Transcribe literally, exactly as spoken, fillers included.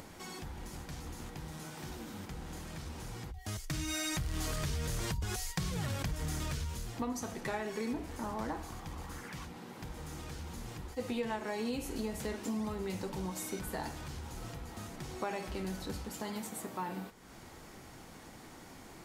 Vamos a aplicar el rímel ahora. Cepillo la raíz y hacer un movimiento como zigzag para que nuestras pestañas se separen.